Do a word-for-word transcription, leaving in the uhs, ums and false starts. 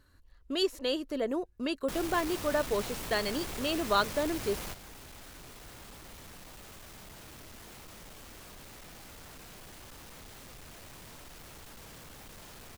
మీ స్నేహితులను, మీ కుటుంబాన్ని కూడా పోషిస్తానని నేను వాగ్దానం చేస్తున్నాను.